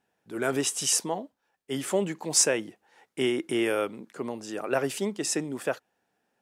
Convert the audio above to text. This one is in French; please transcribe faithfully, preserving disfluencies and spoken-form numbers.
de l'investissement et ils font du conseil. Et, et euh, comment dire, Larry Fink essaie de nous faire